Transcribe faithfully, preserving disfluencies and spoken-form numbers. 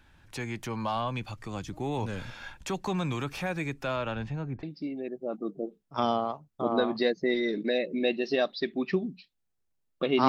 저기 좀 마음이 바뀌어가지고 네. 조금은 노력해야 되겠다라는 생각이 들. जी मेरे साथ होता है हाँ मतलब जैसे मैं मैं जैसे आपसे पूछूं पहेली